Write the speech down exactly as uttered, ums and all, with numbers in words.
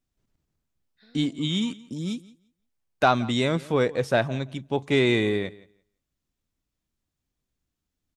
Y, y, y también fue, o sea, es un equipo que